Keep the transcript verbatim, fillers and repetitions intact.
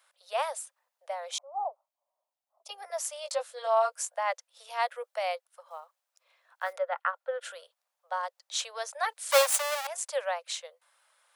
Yes, there she was, sitting on a seat of logs that he had prepared for her, under the apple tree, but she was not facing in his direction.